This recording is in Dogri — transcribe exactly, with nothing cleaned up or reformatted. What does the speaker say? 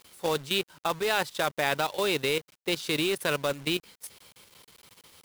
फौजी अभ्यास चा पैदा होए दे ते शरीर सरबंधी